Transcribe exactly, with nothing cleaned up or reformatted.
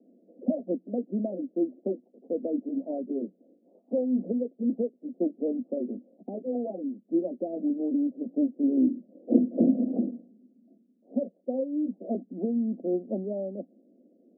Perfect. Make your money through thought-provoking ideas. Strong conviction tips and short-term trading. As always, do not gamble more than you can afford to lose. Testos, I read on the I N F